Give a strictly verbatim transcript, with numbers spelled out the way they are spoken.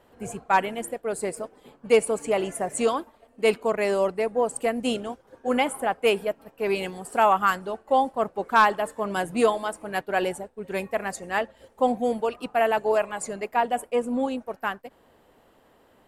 participar en este proceso de socialización del corredor de bosque andino, una estrategia que venimos trabajando con Corpo Caldas, con Más Biomas, con Naturaleza y Cultura Internacional, con Humboldt, y para la gobernación de Caldas es muy importante